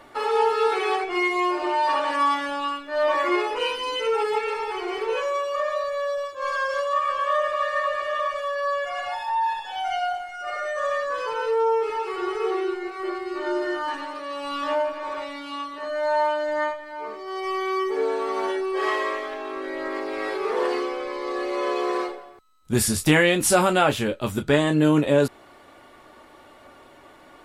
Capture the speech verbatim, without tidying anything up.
This is Darian Sahanaja of the band known as